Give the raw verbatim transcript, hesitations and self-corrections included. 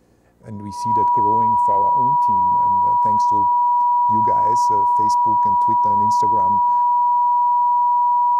And we see that growing for our own team. And uh, thanks to you guys, uh, Facebook and Twitter and Instagram,